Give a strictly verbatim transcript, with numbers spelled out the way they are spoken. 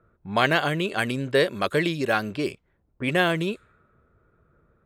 மணஅணி அணிந்த மகளீராங்கே பிணஅணி